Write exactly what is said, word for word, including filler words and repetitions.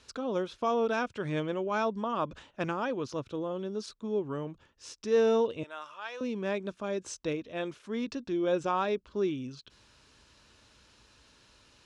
Scholars followed after him in a wild mob, and I was left alone in the schoolroom, still in a highly magnified state and free to do as I pleased.